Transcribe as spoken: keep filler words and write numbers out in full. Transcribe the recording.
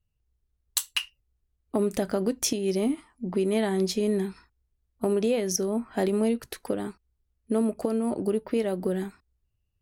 Omutaka gutiire gwine erangi ina. Omuri ezo harimu erikutukura n'omukono gurikwiragura.